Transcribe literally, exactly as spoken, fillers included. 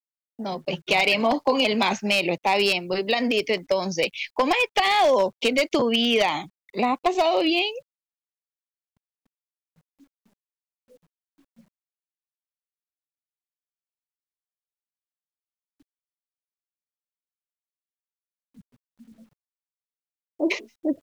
No, pues, ¿qué haremos con el masmelo? Está bien, voy blandito entonces. ¿Cómo has estado? ¿Qué es de tu vida? ¿La has pasado bien?